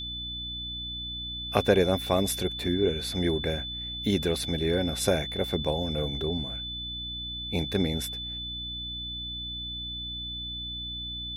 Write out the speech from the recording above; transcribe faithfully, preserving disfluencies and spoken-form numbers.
Att det redan fanns strukturer som gjorde idrottsmiljöerna säkra för barn och ungdomar. Inte minst